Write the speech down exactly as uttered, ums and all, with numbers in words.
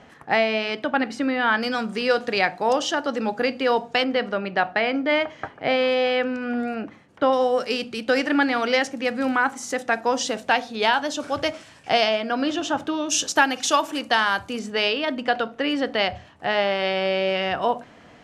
Ε, το Πανεπιστήμιο Ιωαννίνων δύο χιλιάδες τριακόσια, το Δημοκρίτιο πεντακόσια εβδομήντα πέντε, ε, το, το Ίδρυμα Νεολαίας και Διαβίου Μάθησης επτακόσιες επτά χιλιάδες, οπότε ε, νομίζω σε αυτούς, στα ανεξόφλητα της ΔΕΗ αντικατοπτρίζεται ε, ο,